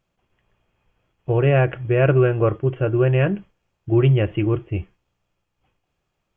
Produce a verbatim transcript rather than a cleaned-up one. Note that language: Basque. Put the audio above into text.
Oreak behar duen gorputza duenean, gurinaz igurtzi.